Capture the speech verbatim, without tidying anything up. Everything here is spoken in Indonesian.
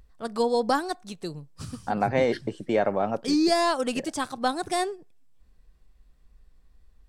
legowo banget gitu. Anaknya ikhtiar banget gitu. Iya, udah gitu cakep banget kan.